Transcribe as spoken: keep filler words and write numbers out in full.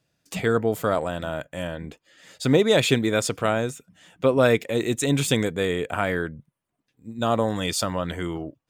terrible for Atlanta. And so maybe I shouldn't be that surprised, but like, it's interesting that they hired not only someone who